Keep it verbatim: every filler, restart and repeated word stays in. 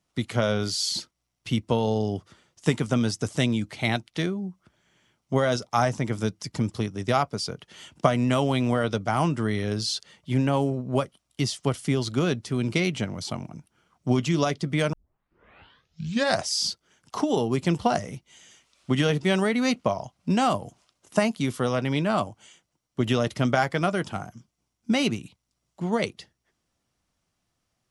because people think of them as the thing you can't do, whereas I think of it completely the opposite. By knowing where the boundary is, you know what is what feels good to engage in with someone. Would you like to be on? Yes. Cool, we can play. Would you like to be on Radio eight Ball? No. Thank you for letting me know. Would you like to come back another time? Maybe. Great.